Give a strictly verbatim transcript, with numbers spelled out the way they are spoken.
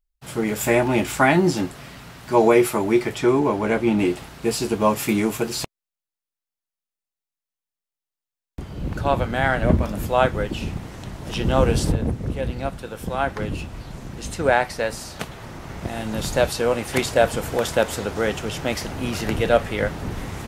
for your family and friends and go away for a week or two or whatever you need. This is the boat for you for the summer. Carver Mariner up on the flybridge. As you notice, that getting up to the flybridge is two access, and the steps are only three steps or four steps to the bridge, which makes it easy to get up here.